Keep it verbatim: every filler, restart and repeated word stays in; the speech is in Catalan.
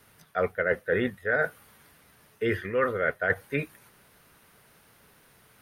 el caracteritza és l'ordre tàctic.